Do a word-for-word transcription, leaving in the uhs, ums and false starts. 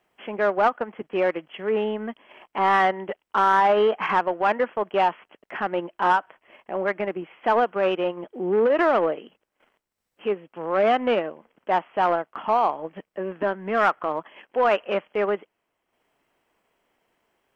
Singer. Welcome to Dare to Dream. And I have a wonderful guest coming up, and we're going to be celebrating literally his brand new bestseller called The Miracle. Boy, if there was